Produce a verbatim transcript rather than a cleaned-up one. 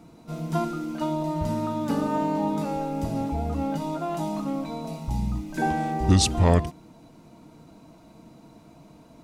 This pod